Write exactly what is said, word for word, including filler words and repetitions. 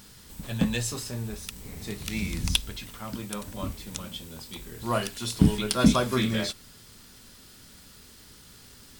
And then this will send this to these, but you probably don't want too much in the speakers. Right, just a little Fe- bit. That's like bringing these.